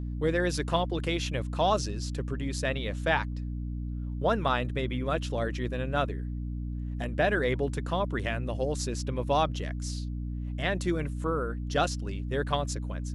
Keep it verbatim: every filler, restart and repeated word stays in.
where there is a complication of causes to produce any effect. One mind may be much larger than another, and better able to comprehend the whole system of objects, and to infer justly their consequences.